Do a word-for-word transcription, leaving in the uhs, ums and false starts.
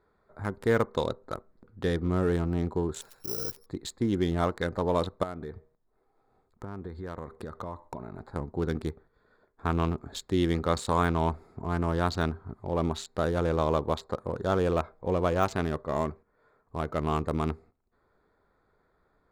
hän kertoo, että Dave Murray on niin kuin Steven jälkeen tavallaan se bändin, bändin hierarkia kakkonen, että hän on kuitenkin, hän on Steven kanssa ainoa, ainoa jäsen olemassa tai jäljellä, olevasta, jäljellä oleva jäsen, joka on aikanaan tämän